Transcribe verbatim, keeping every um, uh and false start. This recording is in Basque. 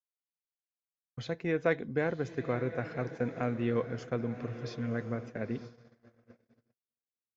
Osakidetzak behar besteko arreta jartzen al dio euskaldun profesionalak batzeari?